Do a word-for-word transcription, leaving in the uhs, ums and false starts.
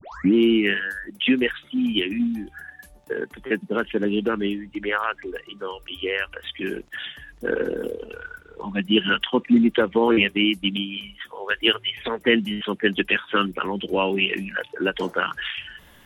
Mais euh, Dieu merci, il y a eu, euh, peut-être grâce à l'agrément, mais il y a eu des miracles énormes hier parce que, euh, on va dire, trente minutes avant, il y avait des, on va dire, des centaines, des centaines de personnes dans l'endroit où il y a eu l'attentat.